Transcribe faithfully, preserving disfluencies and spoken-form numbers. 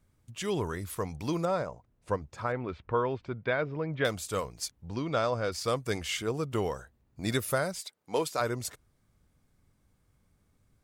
Jewelry from Blue Nile. From timeless pearls to dazzling gemstones, Blue Nile has something she'll adore. Need it fast? Most items